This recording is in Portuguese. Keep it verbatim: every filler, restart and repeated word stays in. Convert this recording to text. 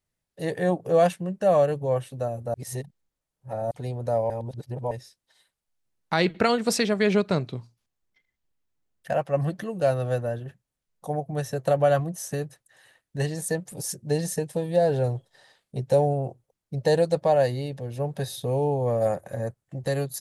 Eu, eu, eu acho muito da hora, eu gosto da, da a clima da hora, mas demais. Aí, pra onde você já viajou tanto? Cara, pra muito lugar, na verdade. Como eu comecei a trabalhar muito cedo, desde sempre, desde cedo foi viajando. Então, interior da Paraíba, João Pessoa, é, interior do